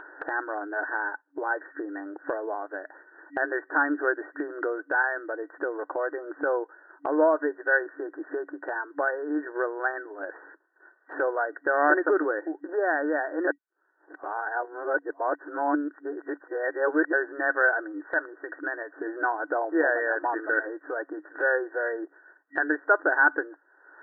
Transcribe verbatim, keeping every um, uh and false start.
camera on their hat, live streaming for a lot of it. And there's times where the stream goes down, but it's still recording. So a lot of it's very shaky, shaky cam, but it is relentless. So like there are in a good way. Yeah, yeah. In a, there's never. I mean, seventy-six minutes is not a dull moment. Yeah, yeah. It's like it's very, very. And there's stuff that happens